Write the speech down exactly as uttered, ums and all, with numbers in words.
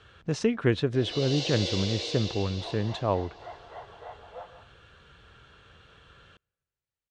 The secret of this worthy gentleman is simple and soon told.